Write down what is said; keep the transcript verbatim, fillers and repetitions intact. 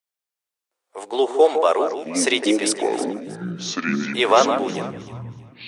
В глухом бору среди песков. Иван Бунин.